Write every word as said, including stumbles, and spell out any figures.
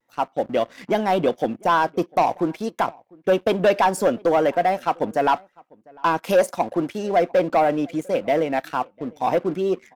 ครับผมเดี๋ยวยังไงเดี๋ยวผมจะติดต่อคุณพี่กลับโดยเป็นโดยการส่วนตัวเลยก็ได้ครับผมจะรับอ่าเคสของคุณพี่ไว้เป็นกรณีพิเศษได้เลยนะครับคุณขอให้คุณพี่